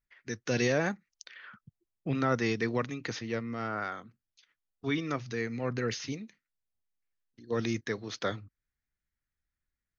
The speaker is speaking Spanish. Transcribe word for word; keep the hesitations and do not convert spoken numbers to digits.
de tarea una de, de Warning que se llama Queen of the Murder Scene. Igual y te gusta.